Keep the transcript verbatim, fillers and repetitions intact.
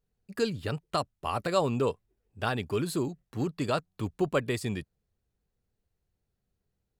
Cycle ఎంత పాతగా ఉందో, దాని గొలుసు పూర్తిగా తుప్పు పట్టేసింది.